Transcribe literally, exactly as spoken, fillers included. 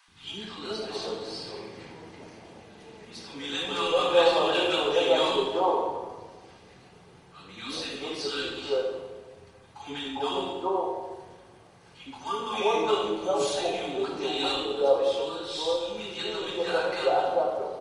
Quando então o Senhor tem as pessoas imediatamente arrancam